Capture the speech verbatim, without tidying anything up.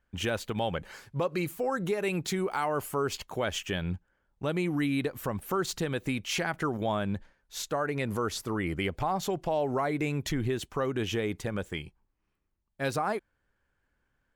just a moment. But before getting to our first question, let me read from First Timothy chapter one, starting in verse three. The Apostle Paul writing to his protege Timothy. As I